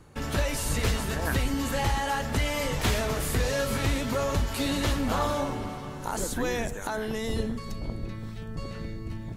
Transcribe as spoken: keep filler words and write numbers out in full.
I swear I lived